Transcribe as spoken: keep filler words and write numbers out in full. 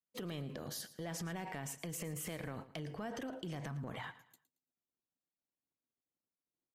Instrumentos: las maracas, el cencerro, el cuatro y la tambora.